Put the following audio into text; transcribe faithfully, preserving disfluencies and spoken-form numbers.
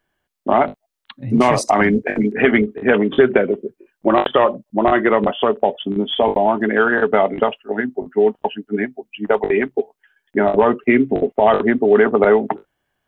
right? Not, I mean, and having having said that, if, when I start, when I get on my soapbox in the Southern Oregon area about industrial hemp or George Washington hemp or G W hemp or, you know, rope hemp or fire hemp or whatever, they all,